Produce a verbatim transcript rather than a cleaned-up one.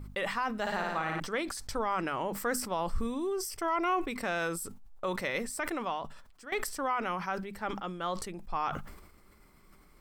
it had the headline, Drake's Toronto. First of all, who's Toronto? Because, okay. Second of all, Drake's Toronto has become a melting pot